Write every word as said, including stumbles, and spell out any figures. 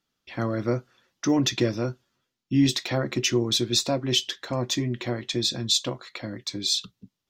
However, "Drawn Together" used caricatures of established cartoon characters and stock characters.